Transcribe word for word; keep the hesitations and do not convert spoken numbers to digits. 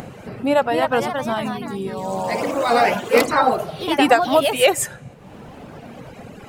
Mira para allá, pero siempre son... Ay, Dios. Hay que probarla, ¿ves? Está hot. Y está como tiesa.